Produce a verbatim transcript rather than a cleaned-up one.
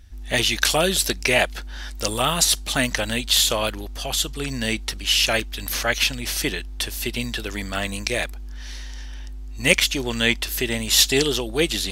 As you close the gap, the last plank on each side will possibly need to be shaped and fractionally fitted to fit into the remaining gap. Next, you will need to fit any steelers or wedges